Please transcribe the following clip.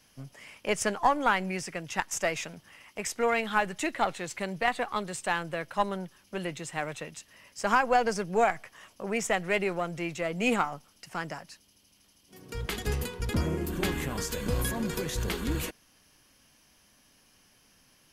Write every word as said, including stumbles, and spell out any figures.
It's an online music and chat station exploring how the two cultures can better understand their common religious heritage. So how well does it work? Well, we sent Radio one D J Nihal to find out. Broadcasting from Bristol, U K.